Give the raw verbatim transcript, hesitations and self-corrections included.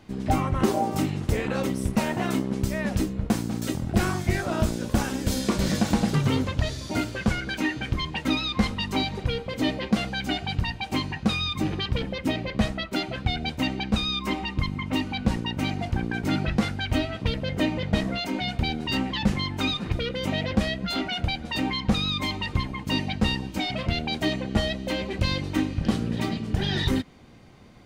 Come on, get up, stand up, yeah. Don't give up the fight.